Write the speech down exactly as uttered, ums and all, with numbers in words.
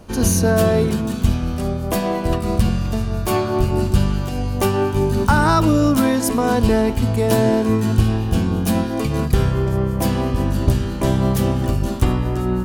To say I will raise my neck again.